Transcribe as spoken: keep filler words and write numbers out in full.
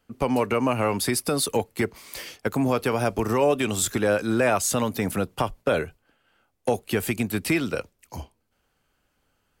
ett par mardrömmar här om sistens och jag kommer ihåg att jag var här på radion och så skulle jag läsa någonting från ett papper och jag fick inte till det.